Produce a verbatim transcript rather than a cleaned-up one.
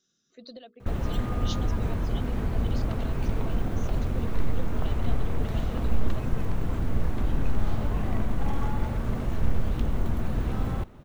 Frutto dell'applicazione fornisce una spiegazione dei problemi risolti nel festival di passaggio per risolvere i problemi nel riferimento alle documentazioni.